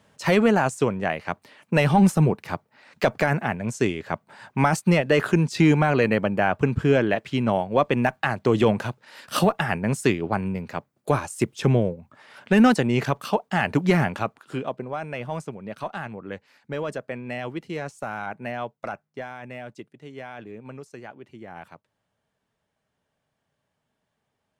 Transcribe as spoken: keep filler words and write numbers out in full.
ใช้เวลาส่วนใหญ่ครับในห้องสมุดครับกับการอ่านหนังสือครับมัสเนี่ยได้ขึ้นชื่อมากเลยในบรรดาเพื่อนๆและพี่น้องว่าเป็นนักอ่านตัวยงครับเขาอ่านหนังสือวันนึงครับกว่าสิบชั่วโมงและนอกจากนี้ครับเขาอ่านทุกอย่างครับคือเอาเป็นว่าในห้องสมุดเนี่ยเขาอ่านหมดเลยไม่ว่าจะเป็นแนววิทยาศาสตร์แนวปรัชญาแนวจิตวิทยาหรือมนุษยวิทยาครับ